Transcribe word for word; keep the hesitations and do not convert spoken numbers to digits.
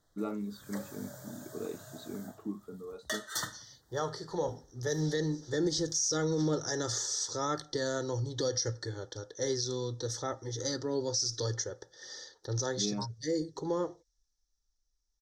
lang ist für mich irgendwie, oder ich das irgendwie cool finde, weißt du? Ja, okay, guck mal, wenn, wenn, wenn mich jetzt, sagen wir mal, einer fragt, der noch nie Deutschrap gehört hat, ey, so, der fragt mich, ey, Bro, was ist Deutschrap? Dann sage ich ja. dir, ey, guck mal,